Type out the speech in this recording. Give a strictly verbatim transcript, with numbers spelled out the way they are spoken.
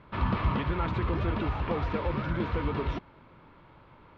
jedenaście koncertów w Polsce od dwudziestego do